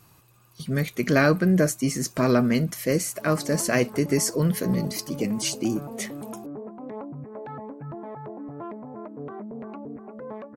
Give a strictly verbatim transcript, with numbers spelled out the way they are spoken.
Ich möchte glauben, dass dieses Parlament fest auf der Seite des Unvernünftigen steht.